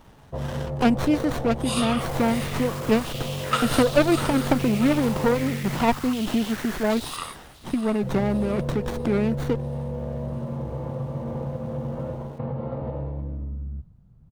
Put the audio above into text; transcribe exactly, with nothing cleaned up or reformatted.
And Jesus recognized John's gift. And so every time something really important was happening in Jesus' life, he wanted John there to experience it.